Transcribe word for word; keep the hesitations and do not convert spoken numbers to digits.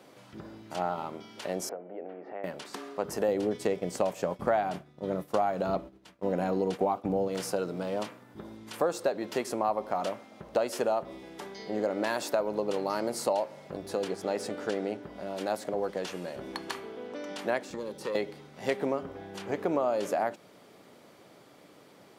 um, and some Vietnamese hams. But today we're taking soft shell crab. We're gonna fry it up. We're gonna add a little guacamole instead of the mayo. First step, you take some avocado, dice it up, and you're gonna mash that with a little bit of lime and salt until it gets nice and creamy, uh, and that's gonna work as your mayo. Next, you're gonna take jicama. Jicama is actually